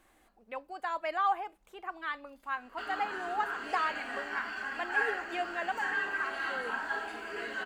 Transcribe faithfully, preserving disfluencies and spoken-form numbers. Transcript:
เดี๋ยวกูจะเอาไปเล่าให้ที่ทำงานมึงฟังเขาจะได้รู้ว่าสันดานอย่างมึงอ่ะมันไม่ยืมเงินแล้วมันไม่มีทางคืน